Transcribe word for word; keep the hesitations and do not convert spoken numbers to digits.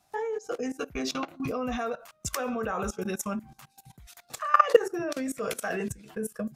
So it's official. We only have twelve more dollars for this one. I'm just gonna be so excited to get this come